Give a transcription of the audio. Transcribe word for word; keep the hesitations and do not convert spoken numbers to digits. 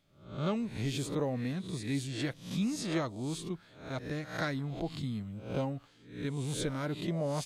não registrou aumentos desde o dia quinze de agosto até cair um pouquinho. Então, temos um cenário que mostra